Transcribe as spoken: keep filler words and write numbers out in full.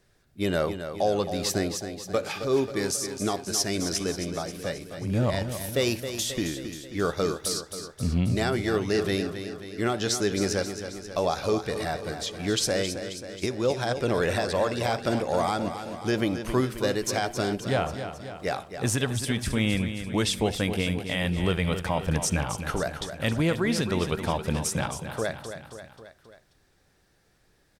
You know, you know, all of these things. things. But hope is not the same as living by faith. When you no. add faith to your hopes, mm-hmm. now you're living, you're not just living as if, oh, I hope it happens. You're saying it will happen, or it has already happened, or I'm living proof that it's happened. Yeah. Yeah. yeah. Is the difference between wishful thinking and living with confidence now. Correct. And we have reason to live with confidence now. Correct.